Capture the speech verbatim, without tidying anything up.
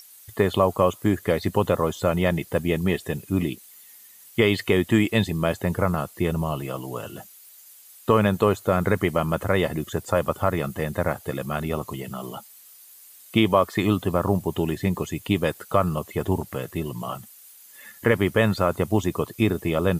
Yhteislaukaus pyyhkäisi poteroissaan jännittävien miesten yli ja iskeytyi ensimmäisten granaattien maalialueelle. Toinen toistaan repivämmät räjähdykset saivat harjanteen tärähtelemään jalkojen alla. Kiivaaksi yltyvä rumputuli sinkosi kivet, kannot ja turpeet ilmaan. Repi pensaat ja pusikot irti ja lensi